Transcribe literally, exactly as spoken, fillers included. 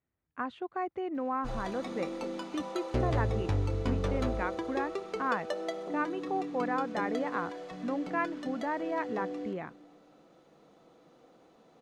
ᱟᱥᱚᱠᱟᱭᱛᱮ ᱱᱚᱣᱟ ᱦᱟᱞᱚᱛ ᱨᱮ ᱛᱤᱠᱤᱪᱪᱷᱟ ᱞᱟᱹᱜᱤᱫ ᱢᱤᱫᱴᱟᱝ ᱜᱟᱹᱠᱷᱩᱲᱟᱱ ᱟᱨ ᱠᱟᱹᱢᱤ ᱠᱚ ᱠᱚᱨᱟᱣ ᱫᱟᱲᱮᱭᱟᱜᱼᱟ ᱱᱚᱝᱠᱟᱱ ᱦᱩᱫᱟᱹ ᱨᱮᱭᱟᱜ ᱞᱟᱹᱠᱛᱤᱭᱟ ᱾